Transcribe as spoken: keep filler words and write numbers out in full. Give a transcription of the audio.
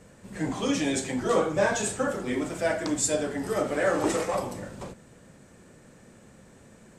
conclusion is congruent matches perfectly with the fact that we've said they're congruent. But Aaron, what's our problem here?